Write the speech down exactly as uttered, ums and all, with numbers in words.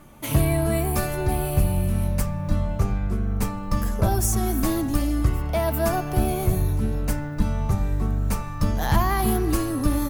I am you